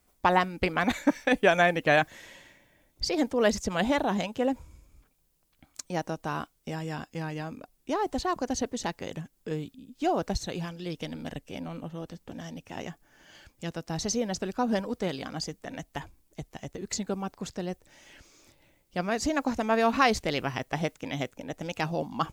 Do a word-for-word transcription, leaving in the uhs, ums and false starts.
lämpimänä ja näin ikään. Ja siihen tulee sitten semmoinen herrahenkilö. Ja, tota, ja, ja, ja, ja, ja että saako tässä pysäköidä? Joo, tässä ihan liikennemerkein on osoitettu näin ikään. Ja, ja tota, se siinä oli kauhean uteliaana sitten, että, että, että yksinkö matkustelet. Ja mä, siinä kohtaa mä vielä haistelin vähän, että hetkinen, hetkinen, että mikä homma.